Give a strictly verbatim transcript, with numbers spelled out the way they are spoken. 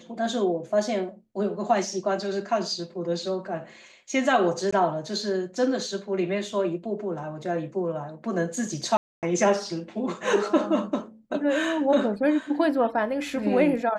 但是我发现我有个坏习惯，就是看食谱的时候看。现在我知道了，就是真的食谱里面说一步步来，我就要一步来，我不能自己创一下食谱。哦对，因为我本身是不会做饭，那个食谱我也是照